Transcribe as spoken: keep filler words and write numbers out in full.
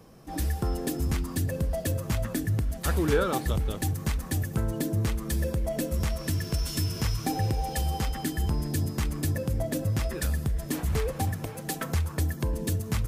Aku lihat rasa tu.